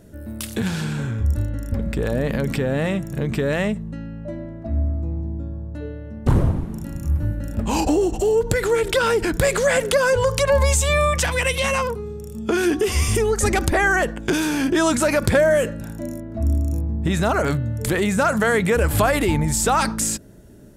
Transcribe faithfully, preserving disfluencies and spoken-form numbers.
Okay, okay, okay. Oh, oh, big red guy! Big red guy! Look at him, he's huge! I'm gonna get him! He looks like a parrot! He looks like a parrot! He's not a, he's not very good at fighting, he sucks!